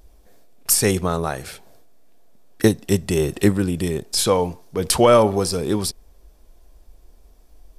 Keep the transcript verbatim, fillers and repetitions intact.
saved my life. It it did. It really did. So, but twelve was a it was